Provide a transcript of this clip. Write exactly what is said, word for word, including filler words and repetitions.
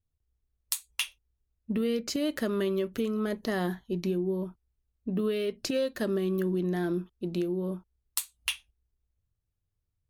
Dwe tye ka menyo piny matar idye wor. Dwe tye ka menyo wi nam idye wor.